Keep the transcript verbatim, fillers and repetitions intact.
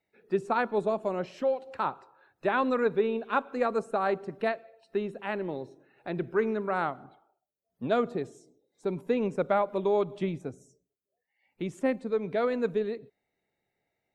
Disciples off on a shortcut down the ravine, up the other side to get these animals and to bring them round. Notice some things about the Lord Jesus. He said to them, go in the village,